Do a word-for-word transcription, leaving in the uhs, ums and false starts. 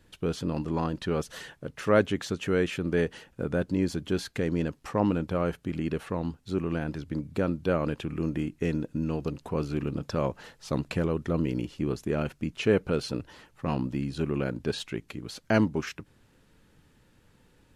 person on the line to us. A tragic situation there. Uh, that news that just came in. A prominent I F P leader from Zululand has been gunned down at Ulundi in northern KwaZulu-Natal. Samkelo Dlamini, he was the I F P chairperson from the Zululand district. He was ambushed